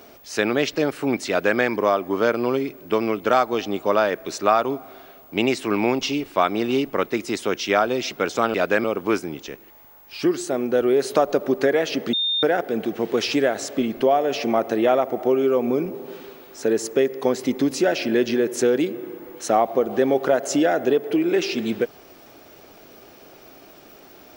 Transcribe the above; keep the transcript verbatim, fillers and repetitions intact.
Se numește în funcția de membru al Guvernului domnul Dragoș Nicolae Păslaru, ministrul Muncii, Familiei, Protecției Sociale și Persoanelor ademelor vârstnice. Jur să-mi dăruiesc toată puterea și priceperea pentru propășirea spirituală și materială a poporului român, să respect Constituția și legile țării, să apăr democrația, drepturile și libertatea.